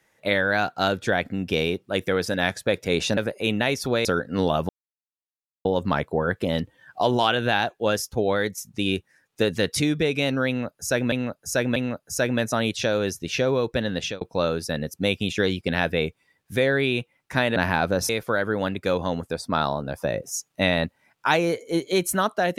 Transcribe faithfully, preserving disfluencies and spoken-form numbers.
era of Dragon Gate. Like, there was an expectation of a nice way, certain level of mic work, and a lot of that was towards the the the two big in-ring segment segment segments on each show is the show open and the show close, and it's making sure you can have a very kind of have a say for everyone to go home with a smile on their face. And I it, it's not that I think